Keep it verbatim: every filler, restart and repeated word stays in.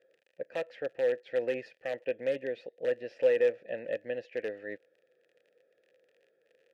The Cox Report's release prompted major legislative and administrative reforms.